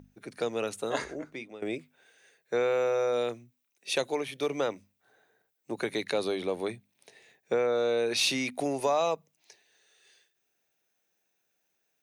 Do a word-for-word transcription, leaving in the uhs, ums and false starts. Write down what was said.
decât camera asta, un pic mai mic. Uh, și acolo și dormeam. Nu cred că e cazul aici la voi. Uh, și cumva